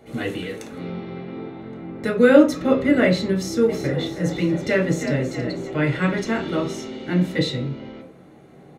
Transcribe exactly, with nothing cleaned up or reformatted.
Maybe it. The world's population of sawfish has been devastated by habitat loss and fishing.